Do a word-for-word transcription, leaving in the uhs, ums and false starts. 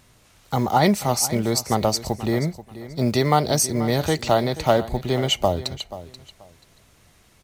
Am einfachsten löst man das Problem, indem man es in mehrere kleine Teilprobleme spaltet.